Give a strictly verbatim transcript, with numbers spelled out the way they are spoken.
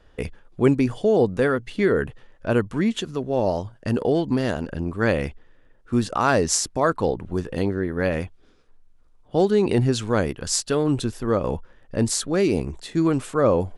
when behold there appeared at a breach of the wall an old man and gray, whose eyes sparkled with angry ray, holding in his right a stone to throw, and swaying to and fro